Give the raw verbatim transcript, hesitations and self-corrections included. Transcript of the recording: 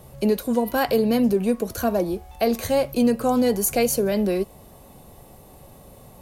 et ne trouvant pas elle-même de lieu pour travailler, elle crée In a Corner the Sky Surrendered,